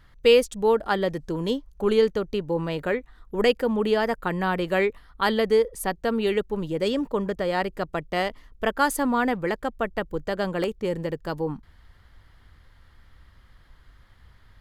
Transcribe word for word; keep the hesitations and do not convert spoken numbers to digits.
Baseboard அல்லது துணி, குளியல் தொட்டி பொம்மைகள், உடைக்க முடியாத கண்ணாடிகள் அல்லது சத்தம் எழுப்பும் எதையும் கொண்டு தயாரிக்கப்பட்ட பிரகாசமான விளக்கப்பட்ட புத்தகங்களைத் தேர்ந்தெடுக்கவும்.